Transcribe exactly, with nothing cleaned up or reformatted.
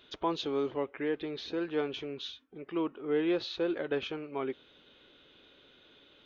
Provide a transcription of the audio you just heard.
responsible for creating cell junctions include various cell adhesion molecules.